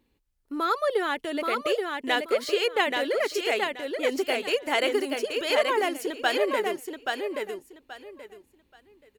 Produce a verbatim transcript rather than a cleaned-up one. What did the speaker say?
మామూలు ఆటోల కంటే నాకు షేర్డ్ ఆటోలు నచ్చుతాయి. ఎందుకంటే ధర గురించి బేరమాడాల్సిన పనుండదు.